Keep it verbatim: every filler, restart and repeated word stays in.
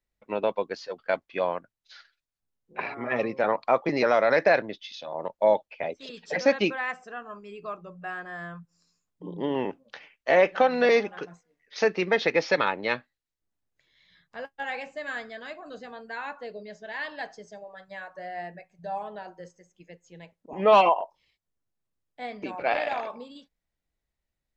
dopo che sei un campione. Wow. Meritano. Ah, quindi allora le terme ci sono, ok. Sì, ci e senti... essere, non mi ricordo bene. Mm. E con il... Senti invece che se magna? Allora, che se magna? Noi quando siamo andate con mia sorella ci siamo magnate McDonald's e ste schifezzine qua. No! Eh no, però mi,